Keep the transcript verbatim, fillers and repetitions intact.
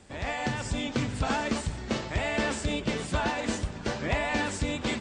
É assim que faz, é assim que faz, é assim que